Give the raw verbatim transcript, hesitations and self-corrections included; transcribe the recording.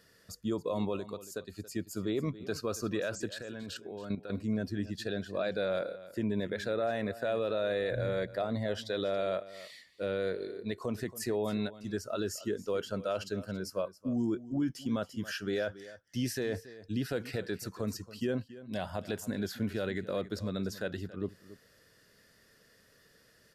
Bio-Baumwolle Gott zertifiziert zu weben. Das war so die erste Challenge und dann ging natürlich die Challenge weiter. Finde eine Wäscherei, eine Färberei, äh, Garnhersteller, äh, eine Konfektion, die das alles hier in Deutschland darstellen kann. Das war ultimativ schwer, diese Lieferkette zu konzipieren. Ja, hat letzten Endes fünf Jahre gedauert, bis man dann das fertige Produkt